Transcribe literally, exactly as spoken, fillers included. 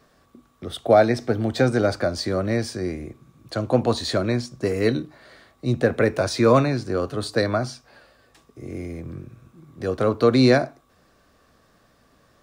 los cuales pues muchas de las canciones eh, son composiciones de él, interpretaciones de otros temas eh, de otra autoría.